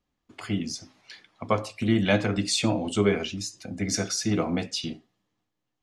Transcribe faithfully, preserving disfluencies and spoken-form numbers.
prises, en particulier l'interdiction aux aubergistes d'exercer leur métier.